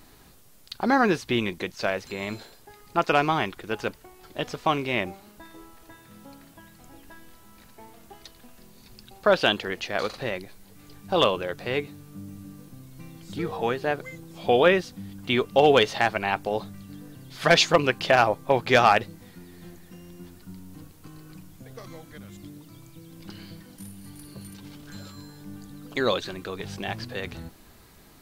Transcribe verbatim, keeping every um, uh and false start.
I remember this being a good-sized game. Not that I mind, because it's a it's a fun game. Press enter to chat with Pig. Hello there, Pig. Do you always have always? Do you always have an apple? Fresh from the cow. Oh God. You're always gonna go get snacks, Pig.